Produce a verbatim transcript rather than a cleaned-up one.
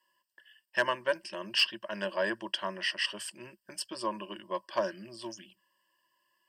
Hermann Wendland schrieb eine Reihe botanischer Schriften, insbesondere über Palmen sowie